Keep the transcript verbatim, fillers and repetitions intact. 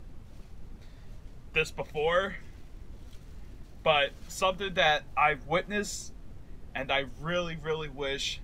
this before, but something that I've witnessed and I really, really wish